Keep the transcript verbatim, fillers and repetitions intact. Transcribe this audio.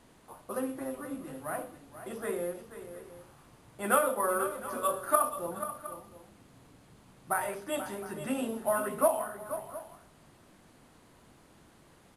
Well, let me finish reading this, right? It says, in other words, to accustom, by extension, to deem or regard.